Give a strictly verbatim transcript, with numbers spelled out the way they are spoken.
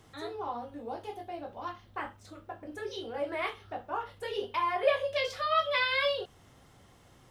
จริงหรอหรือว่าแกจะไปแบบว่าตัดชุดแบบเป็นเจ้าหญิงเลยไหมแบบว่าเจ้าหญิงแอเรียลที่แกชอบไง